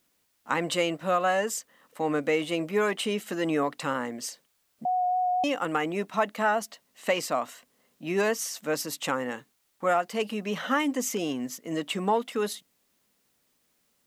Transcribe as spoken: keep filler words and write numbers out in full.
I'm Jane Perlez, former Beijing bureau chief for The New York Times. On my new podcast, Face Off, U S versus China, where I'll take you behind the scenes in the tumultuous